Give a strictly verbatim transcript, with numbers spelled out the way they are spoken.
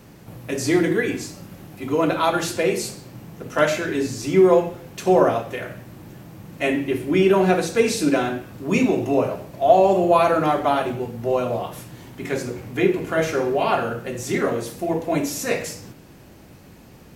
at zero degrees. If you go into outer space, the pressure is zero torr out there. And if we don't have a spacesuit on, we will boil. All the water in our body will boil off because the vapor pressure of water at zero is four point six.